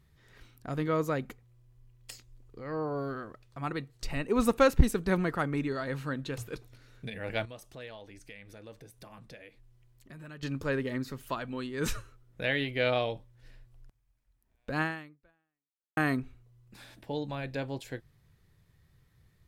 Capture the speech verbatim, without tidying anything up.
I think I was like, uh, I might have been ten. It was the first piece of Devil May Cry Meteor I ever ingested. And you're like, I must play all these games. I love this Dante. And then I didn't play the games for five more years. There you go. Bang, bang, bang. Pull my devil trigger.